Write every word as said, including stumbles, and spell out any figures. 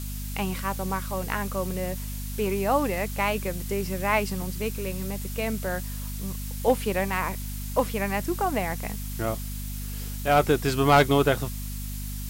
En je gaat dan maar gewoon aankomende periode kijken met deze reis en ontwikkelingen met de camper of je daarna, of je daar naartoe kan werken. Ja, ja het, het is bij mij ook nooit echt